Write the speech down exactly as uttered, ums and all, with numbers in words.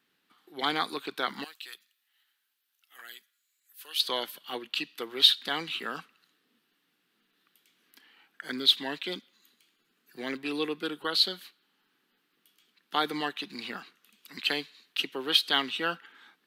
why not look at that market? All right. First off, I would keep the risk down here. And this market, you want to be a little bit aggressive? Buy the market in here. Okay? Keep a risk down here.